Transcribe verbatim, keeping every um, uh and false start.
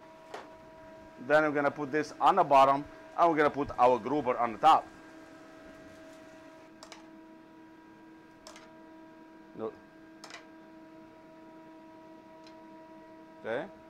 Then we're going to put this on the bottom, and we're going to put our groover on the top. Okay,